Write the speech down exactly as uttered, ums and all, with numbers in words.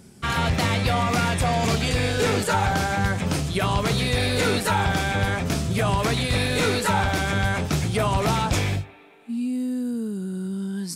That you're a total user. You're a user. You're a user. You're a